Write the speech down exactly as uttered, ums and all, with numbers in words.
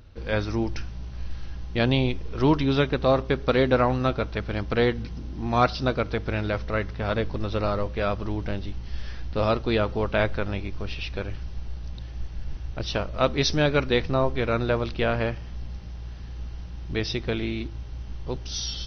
As root, यानी root user के तौर पे परेड अराउंड ना करते फिरें, परेड मार्च ना करते फिरें लेफ्ट राइट के, हर एक को नजर आ रहा हो कि आप रूट हैं जी, तो हर कोई आपको अटैक करने की कोशिश करे। अच्छा, अब इसमें अगर देखना हो कि रन लेवल क्या है, बेसिकली उप्स